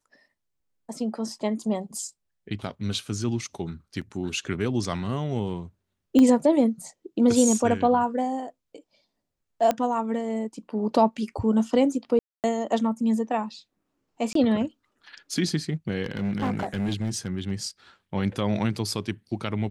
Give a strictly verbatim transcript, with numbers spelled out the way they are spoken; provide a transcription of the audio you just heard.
assim, consistentemente. E tá, mas fazê-los como? Tipo, escrevê-los à mão ou... Exatamente. Imagina, pôr a palavra, a palavra, tipo, o tópico na frente e depois uh, as notinhas atrás. É assim, não é? Sim, sim, sim. É, é, okay. é, é mesmo isso, é mesmo isso. Ou então, ou então só, tipo, colocar uma